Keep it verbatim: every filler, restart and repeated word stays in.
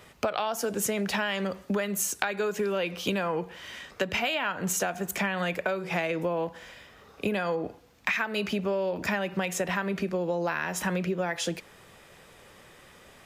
But also at the same time, once I go through, like, you know, the payout and stuff, it's kind of like, okay, well, you know, how many people, kind of like Mike said, how many people will last? How many people are actually